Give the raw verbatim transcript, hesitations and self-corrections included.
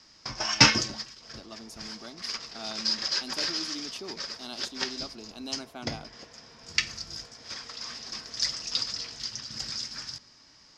that loving someone brings, um, and so I thought it was really mature and actually really lovely. And then I found out